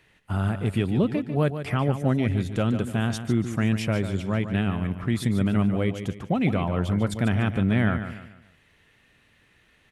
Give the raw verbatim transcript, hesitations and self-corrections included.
Uh, if you look at what California has done to fast food franchises right now, increasing the minimum wage to twenty dollars, and what's going to happen there,